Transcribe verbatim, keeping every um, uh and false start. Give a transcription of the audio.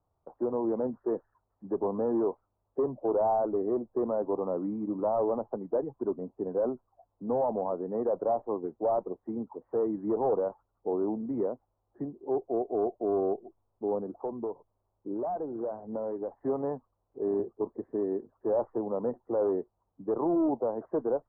obviamente de por medio temporales, el tema de coronavirus, las aduanas sanitarias, pero que en general no vamos a tener atrasos de cuatro, cinco, seis, diez horas o de un día, sin, o, o, o, o, o en el fondo largas navegaciones, eh, porque se, se hace una mezcla de, de rutas, etcétera,